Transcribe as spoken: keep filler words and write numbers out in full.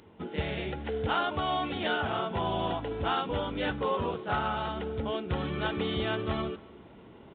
Amomia amo, amomia korosa, onon na mi anon.